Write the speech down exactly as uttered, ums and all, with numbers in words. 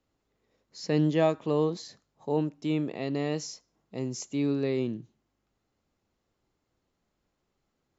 Senja Close HomeTeam N S and Still Lane